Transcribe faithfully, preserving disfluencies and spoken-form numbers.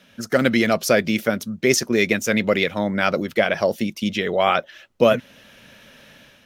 is going to be an upside defense basically against anybody at home now that we've got a healthy T J Watt. But